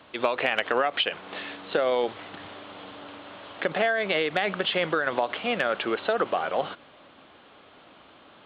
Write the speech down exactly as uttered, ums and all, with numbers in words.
a volcanic eruption. So, comparing a magma chamber in a volcano to a soda bottle,